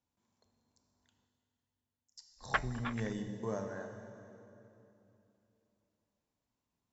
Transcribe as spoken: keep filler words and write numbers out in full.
Хуйня ебаная.